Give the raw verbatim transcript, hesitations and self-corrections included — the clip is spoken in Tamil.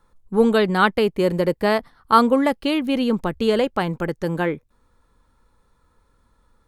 உங்கள் நாட்டைத் தேர்ந்தெடுக்க அங்குள்ள கீழ்விரியும் பட்டியலைப் பயன்படுத்துங்கள்.